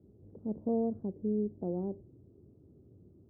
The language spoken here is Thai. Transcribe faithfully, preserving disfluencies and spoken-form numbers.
ขอโทษค่ะพี่แต่ว่า